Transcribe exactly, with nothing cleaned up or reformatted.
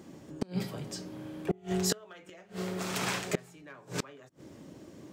Mm. So my dear, can see now why you are